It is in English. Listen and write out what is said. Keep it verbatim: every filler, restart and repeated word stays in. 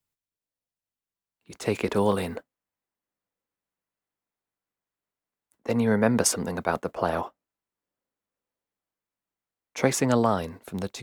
You take it all in. Then you remember something about the plough. Tracing a line from the two